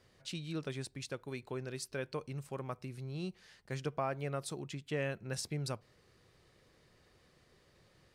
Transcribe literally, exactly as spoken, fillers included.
díl, takže spíš takový coin ristretto informativní. Každopádně na co určitě nesmím zapomenout,